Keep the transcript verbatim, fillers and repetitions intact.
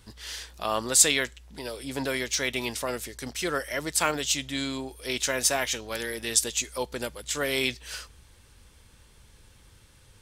Um, let's say you're, you know, even though you're trading in front of your computer, every time that you do a transaction, whether it is that you open up a trade